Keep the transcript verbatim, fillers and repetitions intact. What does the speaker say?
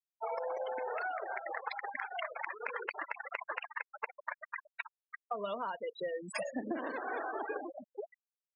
Aloha, bitches.